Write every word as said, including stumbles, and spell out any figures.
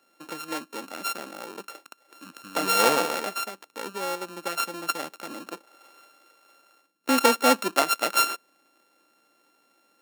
presidenttien kanssa on ollut. Joo. Edessä, että ei ole ollut mitään semmoisia, että niinku... Siis olisi kaikki paskat.